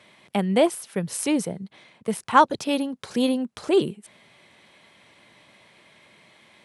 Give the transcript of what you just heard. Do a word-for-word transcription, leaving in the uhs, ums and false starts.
And this from Susan, this palpitating, pleading please.